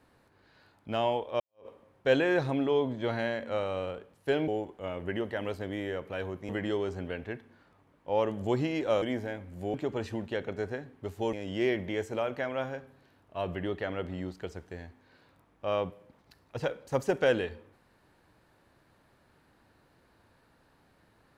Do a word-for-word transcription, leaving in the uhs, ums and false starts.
Now uh, पहले हम लोग जो हैं uh, फिल्म को वीडियो कैमरास में भी अप्लाई होती है। वीडियो वाज इन्वेंटेड और वही सीरीज़ हैं वो के ऊपर शूट किया करते थे बिफोर। ये एक D S L R camera है, आप वीडियो कैमरा भी यूज़ कर सकते हैं। uh, अच्छा, सबसे पहले